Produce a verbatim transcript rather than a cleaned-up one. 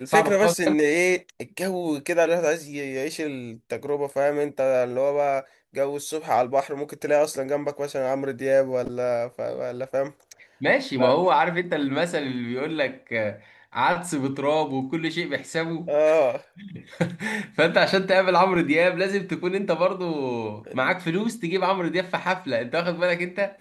صعب الفكرة خالص. بس ان ايه الجو كده، الواحد عايز ي- يعيش التجربة، فاهم انت اللي هو بقى جو الصبح على البحر، ممكن تلاقي اصلا جنبك مثلا عمرو دياب ولا فا- ولا فاهم. ماشي، ما هو عارف انت المثل اللي بيقول لك آه، عدس بتراب وكل شيء بحسابه. اه. فانت عشان تقابل عمرو دياب لازم تكون انت برضو معاك فلوس تجيب عمرو دياب في حفلة، انت واخد بالك انت.